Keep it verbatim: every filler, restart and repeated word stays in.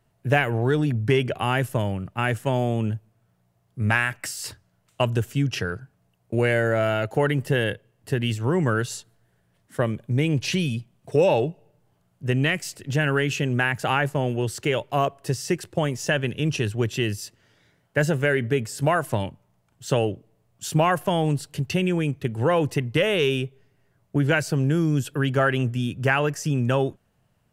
that really big iPhone, iPhone Max of the future, where uh, according to, to these rumors from Ming-Chi Kuo, the next generation Max iPhone will scale up to six point seven inches, which is, that's a very big smartphone. So smartphones continuing to grow. Today, we've got some news regarding the Galaxy Note